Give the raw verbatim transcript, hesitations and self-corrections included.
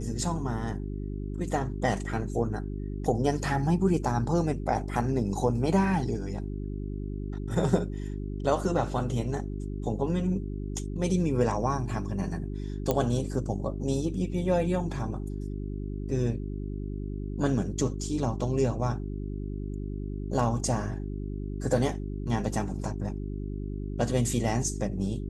ถึงช่องมาผู้ติดตามแปดพันคนอ่ะผมยังทำให้ผู้ติดตามเพิ่มเป็นแปดพันหนึ่งคนไม่ได้เลยอ่ะ แล้วคือแบบคอนเทนต์อ่ะผมก็ไม่ไม่ได้มีเวลาว่างทำขนาดนั้นทุกวันนี้คือผมก็มียิบยิบย่อยๆที่ต้องทำอ่ะคือมันเหมือนจุดที่เราต้องเลือกว่า เราจะคือตอนเนี้ยงานประจำผมตัดไปแล้วเราจะเป็นฟรีแลนซ์แบบนี้